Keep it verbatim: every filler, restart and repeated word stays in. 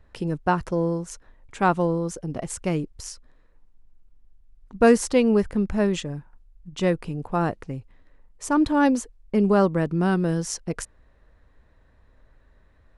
king of battles, travels, and escapes. Boasting with composure, joking quietly, sometimes in well-bred murmurs,